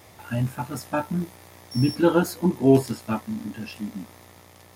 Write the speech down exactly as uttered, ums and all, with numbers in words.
Einfaches Wappen, Mittleres und Großes Wappen unterschieden.